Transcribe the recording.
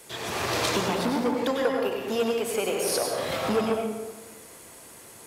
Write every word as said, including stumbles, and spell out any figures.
Imagínate tú lo que tiene que ser eso. Y en el